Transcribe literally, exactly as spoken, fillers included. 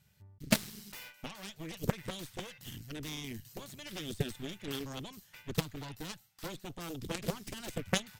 All right, we're getting pretty close to it. Going to be, well, some interviews this week, a number of them. We'll talk about that. First up on the plate, Ron Tennis of Pink.